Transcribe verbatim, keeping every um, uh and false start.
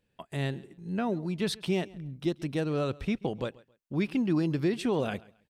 And no, we just can't get together with other people, but we can do individual act